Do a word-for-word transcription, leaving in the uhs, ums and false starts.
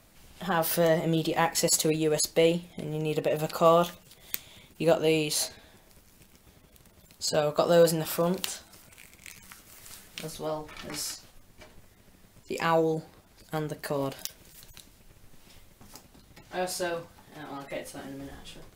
have uh, immediate access to a U S B, and you need a bit of a cord. You got these, so I've got those in the front, as well as the owl and the cord. I also, oh, I'll get to that in a minute actually.